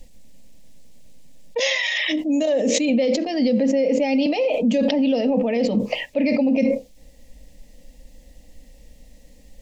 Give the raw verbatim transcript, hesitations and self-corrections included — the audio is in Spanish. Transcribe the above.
No, sí, de hecho cuando yo empecé ese anime, yo casi lo dejo por eso, porque como que